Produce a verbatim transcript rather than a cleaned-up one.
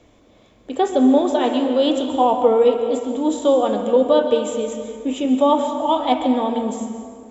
Because the most ideal way to cooperate is to do so on a global basis which involves all economies.